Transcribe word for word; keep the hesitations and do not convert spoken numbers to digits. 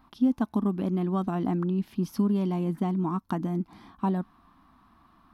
تركيا تقر بأن الوضع الأمني في سوريا لا يزال معقدا على